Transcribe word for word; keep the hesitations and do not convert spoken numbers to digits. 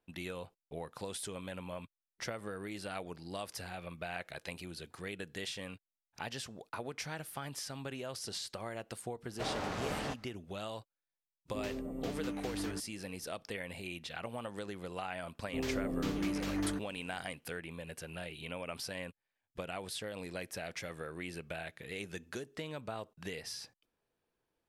deal or close to a minimum. Trevor Ariza, I would love to have him back. I think he was a great addition. I just, I would try to find somebody else to start at the four position. Yeah, he did well, but over the course of the season, he's up there in age. I don't want to really rely on playing Trevor Ariza like twenty-nine, thirty minutes a night. You know what I'm saying? But I would certainly like to have Trevor Ariza back. Hey, the good thing about this